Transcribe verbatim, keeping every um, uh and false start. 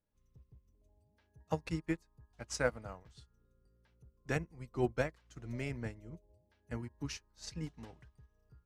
I'll keep it at seven hours. Then we go back to the main menu and we push sleep mode.